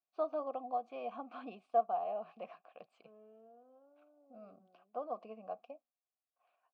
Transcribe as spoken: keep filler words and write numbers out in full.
없어서 그런 거지 한번 있어 봐요. 내가 그러지. 음. 음. 너는 어떻게 생각해?